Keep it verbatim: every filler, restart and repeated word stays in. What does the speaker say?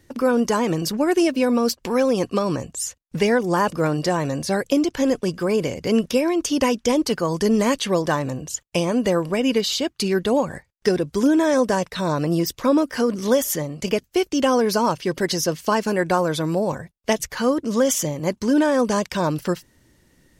Lab-grown diamonds worthy of your most brilliant moments. Their lab-grown diamonds are independently graded and guaranteed identical to natural diamonds, and they're ready to ship to your door. Go to Blue Nile dot com and use promo code LISTEN to get fifty dollars off your purchase of five hundred dollars or more. That's code LISTEN at Blue Nile dot com for